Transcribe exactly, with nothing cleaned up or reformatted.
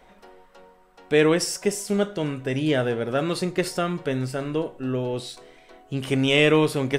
Pero es que es una tontería, de verdad. No sé en qué están pensando los ingenieros o en qué